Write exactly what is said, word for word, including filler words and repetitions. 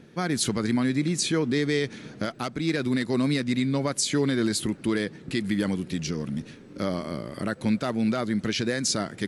Il suo patrimonio edilizio deve eh, aprire ad un'economia di rinnovazione delle strutture che viviamo tutti i giorni. Uh, raccontavo un dato in precedenza che